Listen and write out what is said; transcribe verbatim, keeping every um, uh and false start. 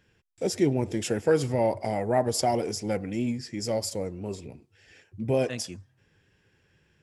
Let's get one thing straight. First of all, uh, Robert Saleh is Lebanese. He's also a Muslim. But thank you.